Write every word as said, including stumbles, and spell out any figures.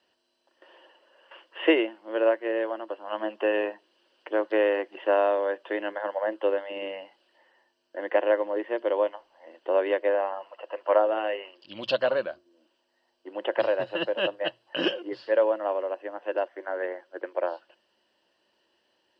Sí, es verdad que, bueno, personalmente creo que quizá estoy en el mejor momento de mi de mi carrera, como dice, pero bueno, eh, todavía queda mucha temporada y... ¿Y mucha carrera? Y mucha carrera, eso espero también. Y espero, bueno, la valoración hacerla al final de, de temporada.